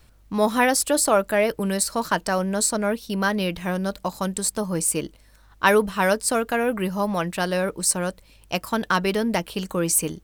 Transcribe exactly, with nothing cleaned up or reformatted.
মহাৰাষ্ট্ৰ চৰকাৰে ঊনৈছ শ সাতাৱন্ন চনৰ সীমা নিৰ্ধাৰণত অসন্তুষ্ট হৈছিল আৰু ভাৰত চৰকাৰৰ গৃহ মন্ত্ৰালয়ৰ ওচৰত এখন আবেদন দাখিল কৰিছিল।